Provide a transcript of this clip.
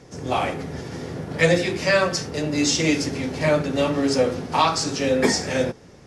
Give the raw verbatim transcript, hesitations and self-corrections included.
like. And if you count in these sheets, if you count the numbers of oxygens and